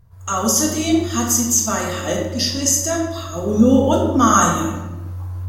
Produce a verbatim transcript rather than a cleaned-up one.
Außerdem hat sie zwei Halbgeschwister, Paulo und Maja.